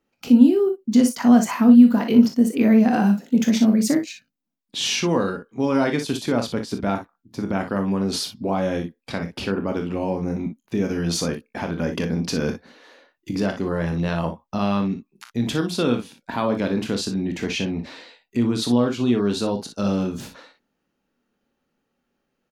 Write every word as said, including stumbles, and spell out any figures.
Can you just tell us how you got into this area of nutritional research? Sure. Well, I guess there's two aspects to back to the background. One is why I kind of cared about it at all. And then the other is like, how did I get into exactly where I am now? Um, in terms of how I got interested in nutrition, it was largely a result of